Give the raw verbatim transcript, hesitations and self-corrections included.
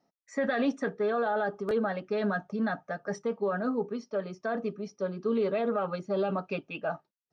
Seda lihtsalt ei ole alati võimalik eemalt hinnata, kas tegu on õhupüstoli, stardipüstoli, tulirelva või selle maketiga.